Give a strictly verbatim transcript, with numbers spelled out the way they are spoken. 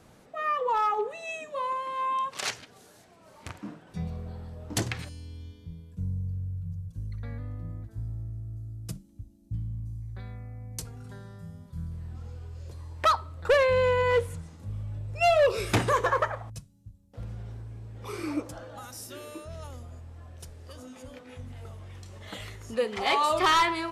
The next oh. time it